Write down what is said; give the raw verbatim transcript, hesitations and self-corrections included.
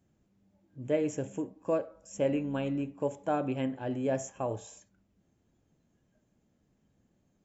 there is a food court selling Maili Kofta behind Aliyah's house